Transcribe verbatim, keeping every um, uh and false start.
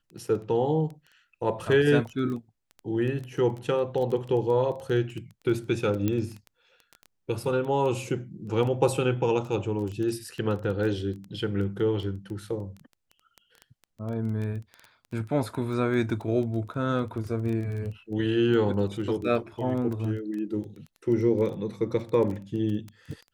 sept ans. Donc c'est Après, un peu tu- long. oui, tu obtiens ton doctorat, après tu te spécialises. Personnellement, je suis vraiment passionné par la cardiologie, c'est ce qui m'intéresse, j'ai- j'aime le cœur, j'aime tout ça. Ouais, mais je pense que vous avez de gros bouquins, que vous avez Oui, on beaucoup de a toujours choses des à trucs à apprendre. copier, oui, donc toujours euh, notre cartable qui,